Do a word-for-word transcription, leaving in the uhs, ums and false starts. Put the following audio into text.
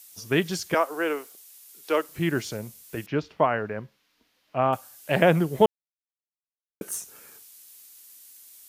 They just got rid of Doug Peterson. They just fired him. Uh, and one